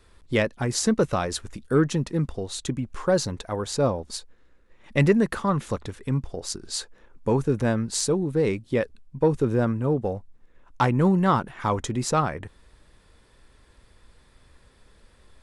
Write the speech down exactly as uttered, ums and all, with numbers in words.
Yet I sympathize with the urgent impulse to be present ourselves. And in the conflict of impulses, both of them so vague, yet both of them noble, I know not how to decide.